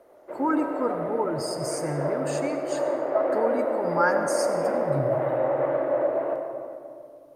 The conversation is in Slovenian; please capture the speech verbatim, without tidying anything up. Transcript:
Kolikor bolj si sebi všeč, toliko manj si drugim.